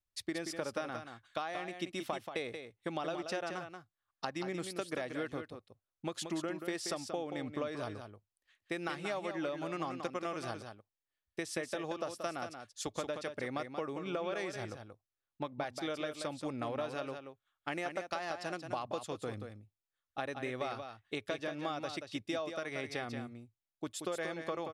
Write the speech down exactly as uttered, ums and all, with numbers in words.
Experience करताना काय आणि किती फाटते हे मला विचारा ना. आधी मी नुसतं ग्रॅज्युएट होतो, मग स्टुडंट फेस संपवून एम्प्लॉय झालो. ते नाही आवडलं म्हणून एंटरप्रेन्योर झालो. ते सेटल होत असताना सुखदाच्या प्रेमात पडून लवरही झालो. मग बॅचलर लाईफ संपून नवरा झालो आणि आता काय अचानक बापच होतोय मी. अरे देवा, एका जन्मात असे किती अवतार घ्यायचे आम्ही. कुछ तो रहम करो.